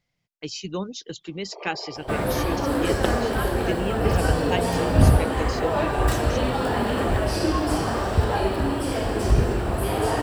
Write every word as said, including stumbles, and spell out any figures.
Així doncs, els primers caces a reacció soviètics tenien desavantatges respecte als seus rivals russos.